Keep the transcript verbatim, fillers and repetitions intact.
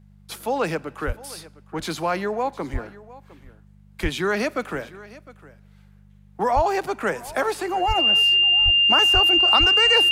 It's full of hypocrites, which is why you're welcome here. Because you're a hypocrite. We're all hypocrites, every single one of us. Myself included. I'm the biggest.